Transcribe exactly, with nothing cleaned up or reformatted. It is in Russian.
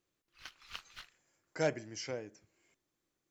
кабель мешает